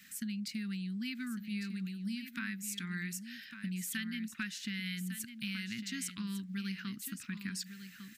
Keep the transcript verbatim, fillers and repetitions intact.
listening to, when you leave a review, when you leave five stars, when you send in questions, and it just all really helps the podcast